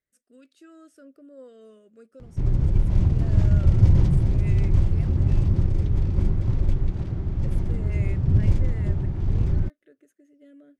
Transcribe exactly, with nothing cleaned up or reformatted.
Escucho son como muy conocidos, que sería, este, Kendrick, este, Tyler, The Creator, creo que es que se llama.